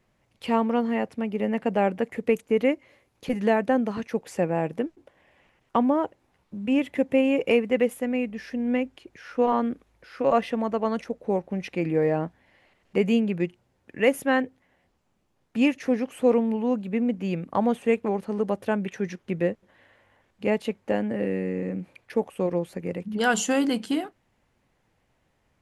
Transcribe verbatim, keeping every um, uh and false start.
Kamuran hayatıma girene kadar da köpekleri kedilerden daha çok severdim. Ama bir köpeği evde beslemeyi düşünmek şu an şu aşamada bana çok korkunç geliyor ya. Dediğin gibi resmen bir çocuk sorumluluğu gibi mi diyeyim ama sürekli ortalığı batıran bir çocuk gibi. Gerçekten eee, çok zor olsa gerek. Ya şöyle ki